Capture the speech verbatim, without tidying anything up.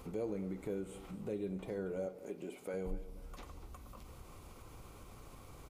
building because they didn't tear it up, it just failed.